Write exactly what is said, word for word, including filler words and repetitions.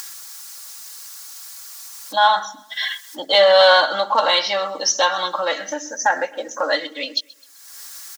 Nossa, eu, no colégio, eu estudava num colégio, não sei se você sabe aqueles colégios de vinte.